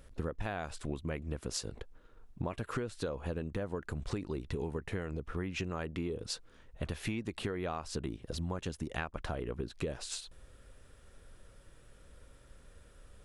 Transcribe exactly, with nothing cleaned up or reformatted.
The repast was magnificent. Monte Cristo had endeavored completely to overturn the Parisian ideas and to feed the curiosity as much as the appetite of his guests.